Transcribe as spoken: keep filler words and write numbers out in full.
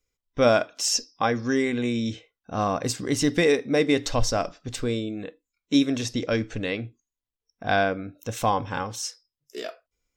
but I really, uh, it's it's a bit, maybe a toss-up between even just the opening, um, the farmhouse. Yeah.